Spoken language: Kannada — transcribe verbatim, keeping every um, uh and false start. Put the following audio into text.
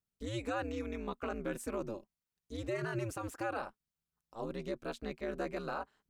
ಈಗ ನೀವು ನಿಮ್ ಮಕ್ಕಳನ್ನ ಬೆಳೆಸಿರೋದು. ಇದೇನಾ ನಿಮ್ ಸಂಸ್ಕಾರ? ಅವರಿಗೆ ಪ್ರಶ್ನೆ ಕೇಳ್ದಾಗೆಲ್ಲ